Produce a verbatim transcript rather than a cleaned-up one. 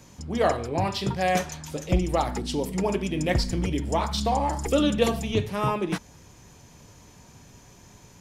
We are a launching pad for any rocket. So if you want to be the next comedic rock star, Philadelphia Comedy